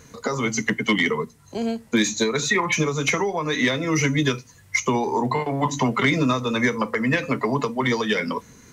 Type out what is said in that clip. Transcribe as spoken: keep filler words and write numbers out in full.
отказывается капитулировать. Угу. То есть Россия очень разочарована, и они уже видят, что руководство Украины надо, наверное, поменять на кого-то более лояльного.